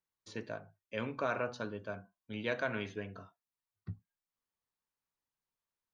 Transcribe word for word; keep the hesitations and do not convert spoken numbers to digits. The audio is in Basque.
goizetan, ehunka arratsaldetan, milaka noizbehinka.